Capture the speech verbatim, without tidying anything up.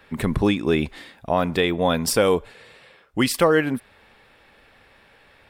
completely on day one. So we started in